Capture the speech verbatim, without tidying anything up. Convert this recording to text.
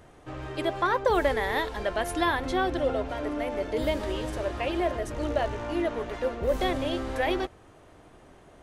இதை பார்த்த உடனே அந்த பஸ்ல அஞ்சாவது ரோல உட்காந்துருந்த இந்த டில்லன் ரீவ்ஸ் அவர் கையில இருந்த ஸ்கூல் பேக் கீழே போட்டுட்டு உடனே டிரைவர்